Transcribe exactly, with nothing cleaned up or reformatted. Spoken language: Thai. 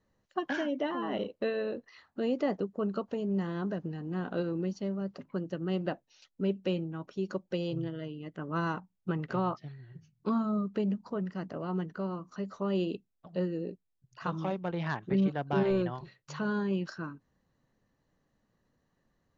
เข้าใจได้เออเออเฮ้ยแต่ทุกคนก็เป็นนะแบบนั้นน่ะเออไม่ใช่ว่าทุกคนจะไม่แบบไม่เป็นเนาะพี่ก็เป็นอือะไรอย่างเงี้ยแต่ว่ามันก็เป็นใช่ไหมเออเป็นทุกคนค่ะแต่ว่ามันก็ค่อยๆเออทค่อยๆบริหารำไปอืมทีละใบเออเนาะอืใช่มค่ะ